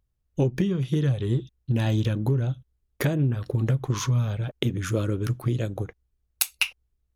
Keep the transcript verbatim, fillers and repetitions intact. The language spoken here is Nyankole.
Opiyo Hillary nayiragura kandi nakunda kujwara ebijwaro birikwiragura.